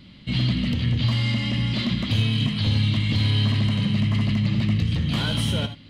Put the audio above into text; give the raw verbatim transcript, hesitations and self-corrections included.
That's uh